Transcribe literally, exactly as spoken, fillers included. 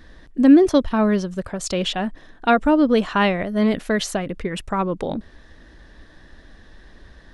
The mental powers of the crustacea are probably higher than at first sight appears probable.